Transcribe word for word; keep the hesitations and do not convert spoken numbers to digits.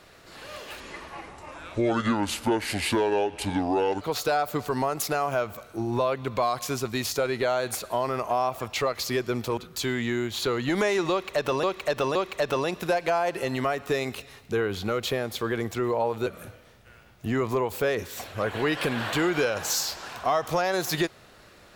I want to give a special shout out to the Radical staff who for months now have lugged boxes of these study guides on and off of trucks to get them to, to you. So you may look at the look at the look at the link to that guide and you might think there is no chance we're getting through all of it. You have little faith. Like, we can do this. Our plan is to get